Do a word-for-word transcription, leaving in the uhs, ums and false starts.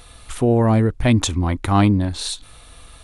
for I repent of my kindness.